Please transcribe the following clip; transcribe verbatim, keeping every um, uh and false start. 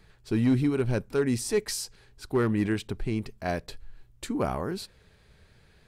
So you, he would have had thirty-six square meters to paint at two hours.